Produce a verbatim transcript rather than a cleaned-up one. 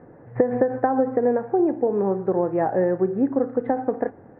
Це все сталося не на фоні повного здоров'я. Водій короткочасно втратив